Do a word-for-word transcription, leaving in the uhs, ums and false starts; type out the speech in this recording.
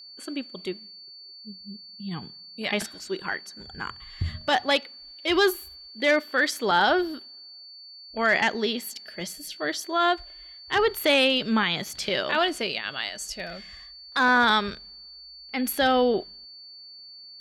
some people do, you know, yeah. high school sweethearts and whatnot. But, like, it was their first love, or at least Chris's first love. I would say Maya's too. I would say, yeah, Maya's too. Um, and so